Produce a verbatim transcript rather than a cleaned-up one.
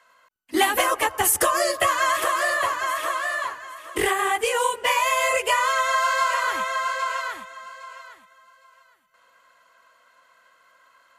La veu que t'escolta, Ràdio Berga.